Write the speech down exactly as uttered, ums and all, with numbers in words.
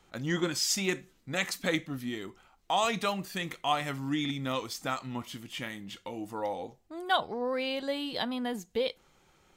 and you're going to see it next pay-per-view. I don't think I have really noticed that much of a change overall. Not really. I mean, there's bit